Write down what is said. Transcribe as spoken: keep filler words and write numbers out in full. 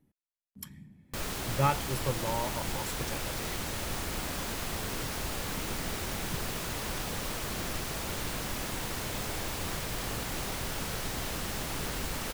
That is the law of hospitality.